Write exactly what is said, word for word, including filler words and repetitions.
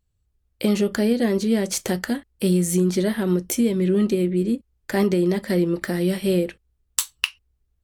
Enjoka y'erangi ya kitaka eyezingire aha muti emirundi ebiri kandi eine akarimi kaayo aheeru.